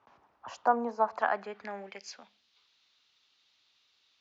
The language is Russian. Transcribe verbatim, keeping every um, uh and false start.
что мне завтра одеть на улицу